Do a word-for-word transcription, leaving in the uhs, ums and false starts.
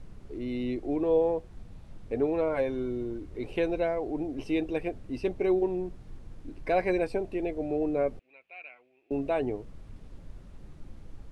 y uno en una el, engendra un, el siguiente la gen- y siempre un cada generación tiene como una, una tara, un, un daño.